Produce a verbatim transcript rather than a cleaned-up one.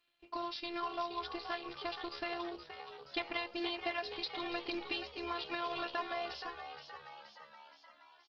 Είναι ο λόγος της αλήθειας του Θεού και πρέπει να υπερασπιστούμε την πίστη μας με όλα τα μέσα.